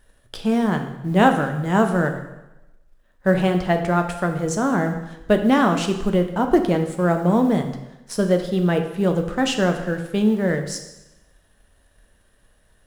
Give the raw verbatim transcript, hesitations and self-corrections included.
Can, never, never. Her hand had dropped from his arm, but now she put it up again for a moment, so that he might feel the pressure of her fingers.